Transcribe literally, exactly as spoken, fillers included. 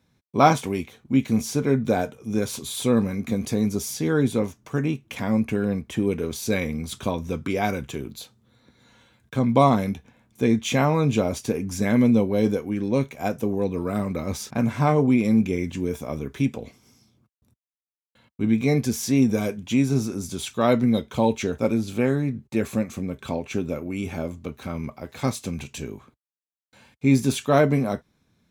Last week, we considered that this sermon contains a series of pretty counterintuitive sayings called the Beatitudes. Combined, they challenge us to examine the way that we look at the world around us and how we engage with other people. We begin to see that Jesus is describing a culture that is very different from the culture that we have become accustomed to. He's describing a